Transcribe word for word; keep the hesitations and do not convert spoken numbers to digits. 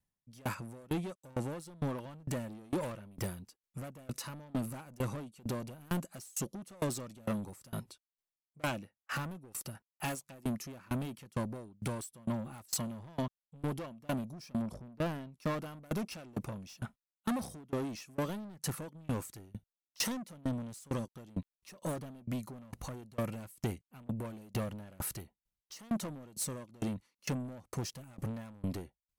گهواره آواز مرغان دریایی آرمیدند و در تمام وعده هایی که داده‌اند از سقوط آزارگران گفتند. بله، همه گفتند. از قدیم توی همه کتابا و داستانا و افسانه ها مدام دم گوشمون خوندن که آدم بدا کله پا میشن. اما خداییش واقعا این اتفاق میفته؟ چند تا نمونه سراغ داریم که آدم بیگناه پای دار رفته اما بالای دار نرفته؟ چند تا مورد سراغ داریم که ماه پشت ابر نمونده؟